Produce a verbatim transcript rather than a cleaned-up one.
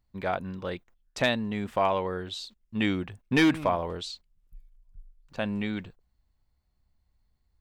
gotten like ten new followers, nude, nude mm. followers, ten nude